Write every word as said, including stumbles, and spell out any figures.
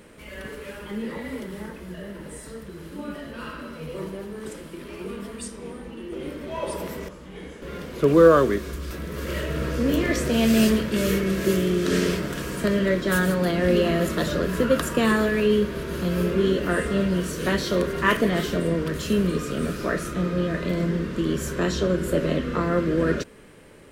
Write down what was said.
And the only American women serving the Union were members of the Air Force Corps and the Air Force. So where are we? We are standing in the Senator John Alario Special Exhibits Gallery, and we are in the special, at the National World War Two Museum, of course, and we are in the special exhibit, Our War